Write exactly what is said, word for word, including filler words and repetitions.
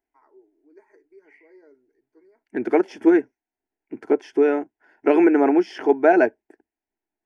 ولحق بيها شويه الدنيا. انتقالات شتويه انتقالات شتويه رغم ان مرموش خد بالك